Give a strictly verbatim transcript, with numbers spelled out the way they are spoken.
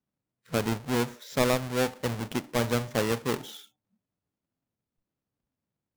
Cardiff Grove, Salam Walk and Bukit Panjang Fire Post.